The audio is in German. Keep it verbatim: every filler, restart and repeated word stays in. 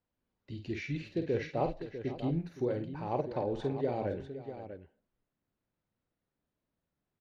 Die Geschichte der Stadt beginnt vor ein paar tausend Jahren.